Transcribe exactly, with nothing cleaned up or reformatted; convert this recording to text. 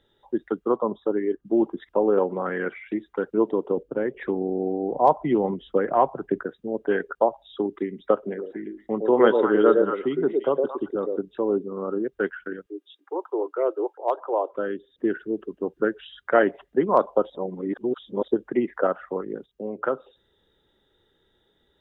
Tad, protams, arī ir būtiski palielinājies šis te viltoto preču apjoms vai apriti, kas notiek pasūtījuma starpniecības. Un to mēs arī redzam šī gada statistikā, kad salīdzinām ar iepriekšējo divdesmit otro gadu atklātais tieši viltoto preču skaits privātpersonu līdzekļos ir trīskāršojies. Un kas